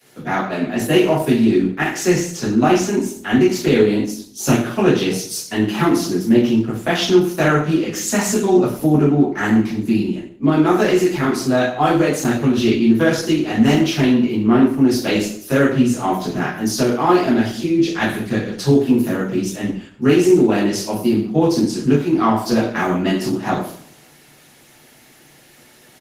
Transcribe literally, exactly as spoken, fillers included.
about them, as they offer you access to licensed and experienced psychologists and counselors, making professional therapy accessible, affordable, and convenient. My mother is a counselor. I read psychology at university and then trained in mindfulness-based therapies after that. And so I am a huge advocate of talking therapies and raising awareness of the importance of looking after our mental health.